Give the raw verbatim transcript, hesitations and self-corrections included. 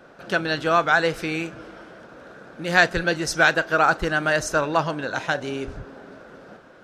كم من الجواب عليه في نهاية المجلس بعد قراءتنا ما يسر الله من الأحاديث.